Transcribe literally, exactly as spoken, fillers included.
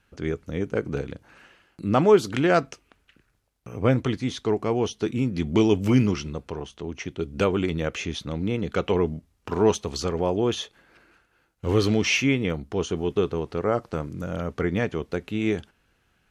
ответные и так далее. На мой взгляд, военно-политическое руководство Индии было вынуждено просто, учитывая давление общественного мнения, которое просто взорвалось возмущением после вот этого теракта, принять вот такие